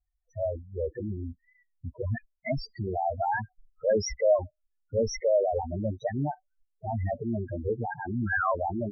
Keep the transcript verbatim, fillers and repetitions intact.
Rồi về cái miệng của S thì lại là grayscale. Grayscale là làm ở bên trắng đó. Đó, hai cái nhân cần biết là ảnh màu và ảnh